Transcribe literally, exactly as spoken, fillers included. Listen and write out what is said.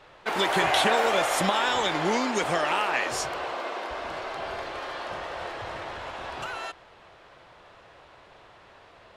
Can kill with a smile and wound with her eyes.